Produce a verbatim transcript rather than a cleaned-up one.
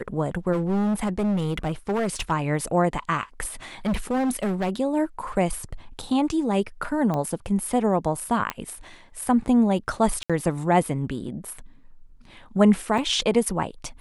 wood where wounds have been made by forest fires or the axe, and forms irregular, crisp, candy-like kernels of considerable size, something like clusters of resin beads. When fresh, it is white,